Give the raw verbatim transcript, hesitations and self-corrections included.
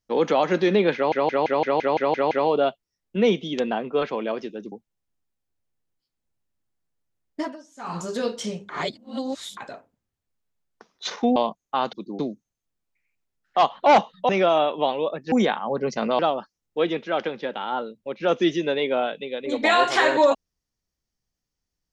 我主要是对那个时候时候时候时候时候时候时候时候时候的内地的男歌手了解的就不。他的嗓子就挺粗的，粗啊嘟嘟。哦哦，那个网络不雅，我终想到知道了，我已经知道正确答案了。我知道最近的那个那个那个。你不要太过。